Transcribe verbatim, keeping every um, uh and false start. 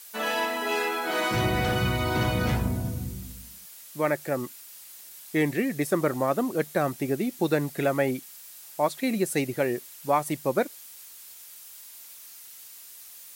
வணக்கம். இன்று டிசம்பர் மாதம் எட்டாம் திகதி புதன்கிழமை. ஆஸ்திரேலிய செய்திகள் வாசிப்பவர்